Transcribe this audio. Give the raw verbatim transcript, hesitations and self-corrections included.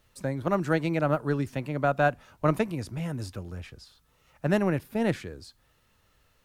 things. When I'm drinking it, I'm not really thinking about that. What I'm thinking is, man, this is delicious. And then when it finishes,